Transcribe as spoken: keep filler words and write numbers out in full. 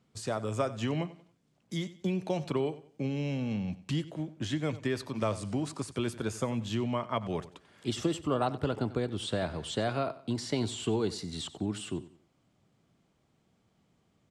associadas a Dilma e encontrou um pico gigantesco das buscas pela expressão Dilma aborto. Isso foi explorado pela campanha do Serra. O Serra incensou esse discurso